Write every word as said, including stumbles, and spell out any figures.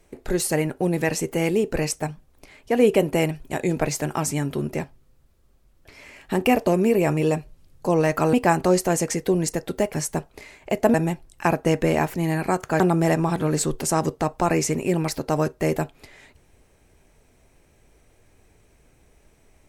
Brysselin Université Librestä ja liikenteen ja ympäristön asiantuntija. Hän kertoo Mirjamille, kollegalle mikään toistaiseksi tunnistettu tekijästä, että me R T B F-ninen ratkaisu anna meille mahdollisuutta saavuttaa Pariisin ilmastotavoitteita,